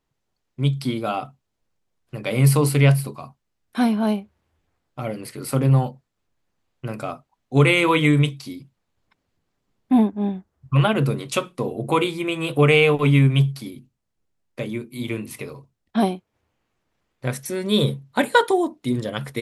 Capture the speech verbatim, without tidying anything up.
ミッキーがなんか演奏するやつとかはいはい。あるんですけど、それのなんかお礼を言うミッキー、うんうん。ドナルドにちょっと怒り気味にお礼を言うミッキーがいるいるんですけど、はい。だから普通にありがとうって言うんじゃなくて、